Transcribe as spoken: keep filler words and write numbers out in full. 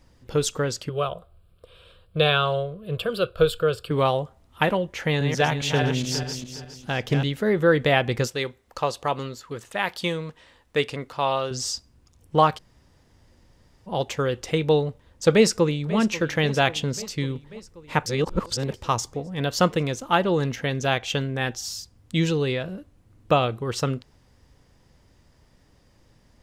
PostgreSQL. Now, in terms of PostgreSQL, idle transactions uh, can be very, very bad because they cause problems with vacuum. They can cause lock, alter a table. So basically, you basically, want your transactions to happen as if possible. And if something is idle in transaction, that's usually a bug or some